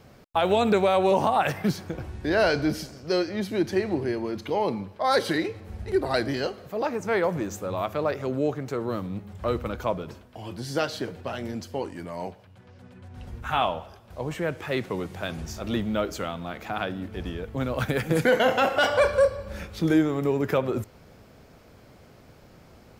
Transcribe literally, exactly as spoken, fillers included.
I wonder where we'll hide. Yeah, there's, there used to be a table here where it's gone. Oh, actually, you can hide here. I feel like it's very obvious though. Like, I feel like he'll walk into a room, open a cupboard. Oh, this is actually a banging spot, you know. How? I wish we had paper with pens. I'd leave notes around like, haha, you idiot. We're not here. Just leave them in all the cupboards.